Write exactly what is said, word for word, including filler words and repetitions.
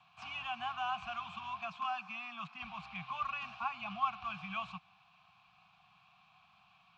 Si era nada azaroso o casual que en los tiempos que corren haya muerto el filósofo.